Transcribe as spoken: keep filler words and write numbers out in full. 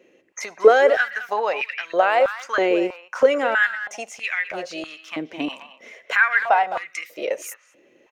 to Blood of the Void, a live play Klingon T T R P G campaign, powered by Modiphius.